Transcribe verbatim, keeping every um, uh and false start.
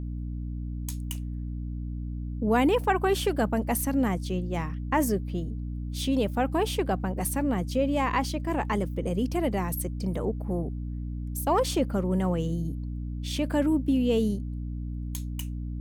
Wane farkon shugaban ƙasar Najeriya? Azikiwe shi ne farkon shugaban ƙasar Najeriya a shekarar alif ɗari tara da sittin da uku. Tsawon shekaru nawa ya yi? Shekaru biyu ya yi.